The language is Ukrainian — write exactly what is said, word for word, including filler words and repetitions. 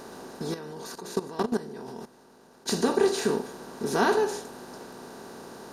Євнух скосував на нього. Чи добре чув? Зараз?